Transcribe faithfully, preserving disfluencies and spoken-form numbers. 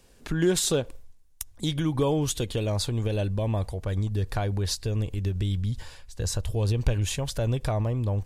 Plus euh, Igloo Ghost qui a lancé un nouvel album en compagnie de Kai Weston et de Baby. C'était sa troisième parution cette année quand même, donc